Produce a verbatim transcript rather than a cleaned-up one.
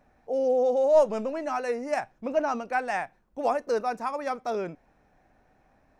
โอ้เหมือนมึงไม่นอนเลยเฮียมึงก็นอนเหมือนกันแหละกูบอกให้ตื่นตอนเช้าก็ไม่ยอมตื่น